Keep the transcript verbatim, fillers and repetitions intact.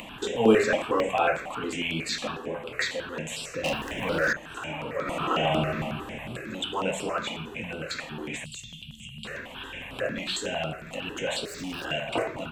There's always like four or five crazy skunk work experiments that people are uh, working on. Um, there's one that's launching in the next couple of weeks that makes uh, that addresses the uh,